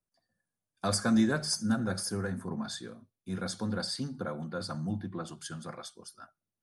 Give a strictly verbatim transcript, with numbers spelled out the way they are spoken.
Els candidats n'han d'extreure informació i respondre cinc preguntes amb múltiples opcions de resposta.